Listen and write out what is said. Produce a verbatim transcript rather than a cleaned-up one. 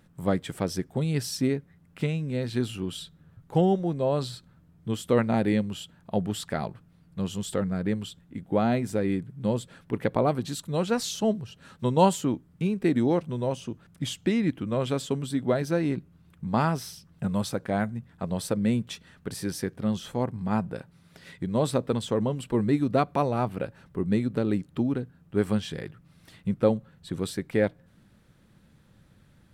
vai te fazer conhecer quem é Jesus, como nós nos tornaremos ao buscá-lo. Nós nos tornaremos iguais a Ele, nós, porque a palavra diz que nós já somos, no nosso interior, no nosso espírito, nós já somos iguais a Ele, mas a nossa carne, a nossa mente precisa ser transformada, e nós a transformamos por meio da palavra, por meio da leitura do Evangelho. Então, se você quer